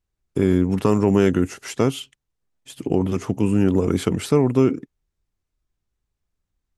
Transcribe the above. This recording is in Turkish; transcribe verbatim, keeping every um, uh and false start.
E, buradan Roma'ya göçmüşler. İşte orada çok uzun yıllar yaşamışlar. Orada